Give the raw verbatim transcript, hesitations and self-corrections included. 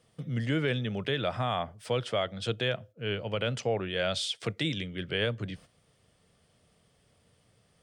miljøvenlige modeller har Volkswagen så der, og hvordan tror du, jeres fordeling vil være på de